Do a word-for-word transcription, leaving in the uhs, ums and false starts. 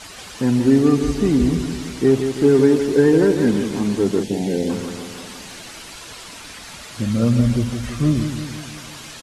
and we will see if there is a legend under the fire. The moment of truth